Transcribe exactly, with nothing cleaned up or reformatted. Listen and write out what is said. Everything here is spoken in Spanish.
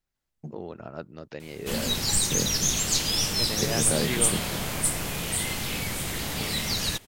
Uh, no, no, no tenía idea de eso. Sí, No tenía idea, esa Rodrigo. difícil.